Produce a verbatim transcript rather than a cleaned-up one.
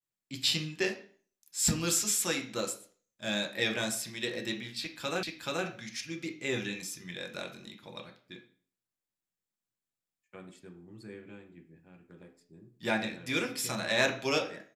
içinde sınırsız sayıda e, evren simüle edebilecek kadar kadar güçlü bir evreni simüle ederdin ilk olarak diyor. Şu an içinde bulunduğumuz evren gibi her galaksinin. Yani diyorum ki sana eğer bura